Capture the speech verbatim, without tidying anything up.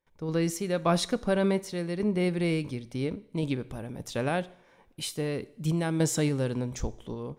Dolayısıyla başka parametrelerin devreye girdiği, ne gibi parametreler? İşte dinlenme sayılarının çokluğu,